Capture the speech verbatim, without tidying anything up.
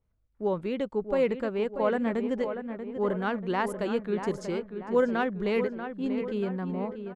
உன் வீடு குப்பை எடுக்கவே கொலை நடுங்குது. ஒரு நாள் கிளாஸ் கைய கிழிச்சிருச்சு, ஒரு நாள் பிளேடு, இன்னைக்கு என்னமோ.